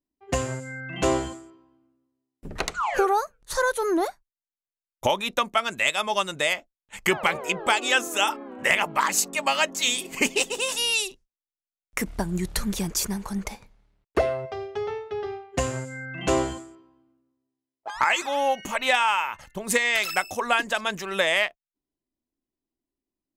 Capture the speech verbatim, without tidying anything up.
어라? 사라졌네? 거기 있던 빵은 내가 먹었는데 그 빵 네 빵이었어. 내가 맛있게 먹었지. 그 빵 유통기한 지난 건데. 아이고 파리야, 동생 나 콜라 한 잔만 줄래?